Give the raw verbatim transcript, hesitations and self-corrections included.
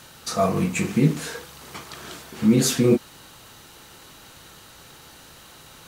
S-a lui Ciupit, Miss Fiind